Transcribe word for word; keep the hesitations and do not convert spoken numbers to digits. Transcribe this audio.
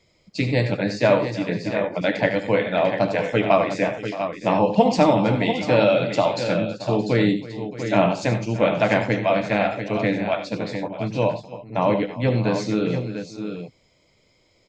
今天可能下午几点几点，我们来开个会，然后大家汇报一下，汇报一下。然后通常我们每一个早晨都会啊、呃、向主管大概汇报一下昨天完成的什么工作，然后有用的是用的是